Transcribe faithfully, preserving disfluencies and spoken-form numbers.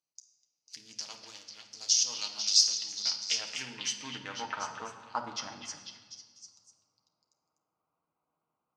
Finita la guerra, lasciò la magistratura e aprì uno studio di avvocato a Vicenza.